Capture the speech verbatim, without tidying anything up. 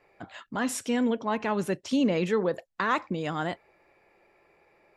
My skin looked like I was a teenager with acne on it.